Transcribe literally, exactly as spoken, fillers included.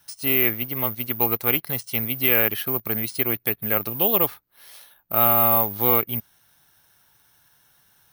видимо, в виде благотворительности NVIDIA решила проинвестировать пять миллиардов долларов а, в